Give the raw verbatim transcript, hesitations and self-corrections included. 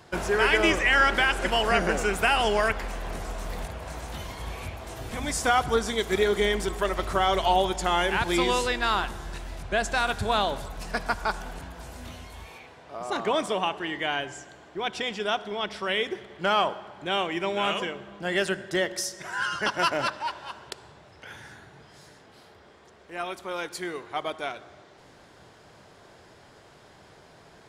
nineties era basketball references, that'll work. Can we stop losing at video games in front of a crowd all the time, please? Absolutely not. Best out of twelve. It's not going so hot for you guys. You want to change it up? Do we want to trade? No. No, you don't no. want to. No, you guys are dicks. Yeah, let's play Live two. How about that?